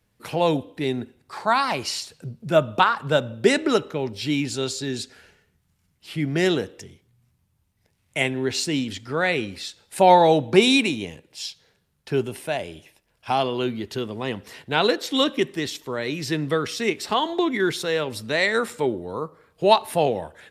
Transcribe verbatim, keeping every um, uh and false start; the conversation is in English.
cloaked in Christ. The, the biblical Jesus is humility and receives grace for obedience to the faith. Hallelujah to the Lamb. Now let's look at this phrase in verse six. Humble yourselves therefore. What for?